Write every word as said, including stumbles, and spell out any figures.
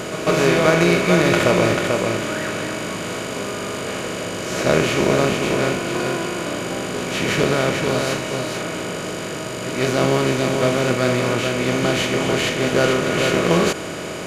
ولی اینه خبر خبر سر شغلم شغلم چی شده عباس یه زمانی دم قبر بنی هاشم یه مشک خشکی در رو شروع